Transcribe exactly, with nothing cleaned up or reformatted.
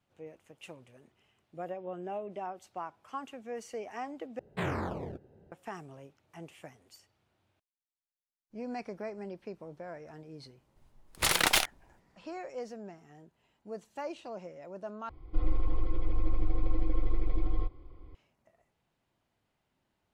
appropriate for children, but it will no doubt spark controversy and debate for family and friends. You make a great many people very uneasy. Here is a man with facial hair, with a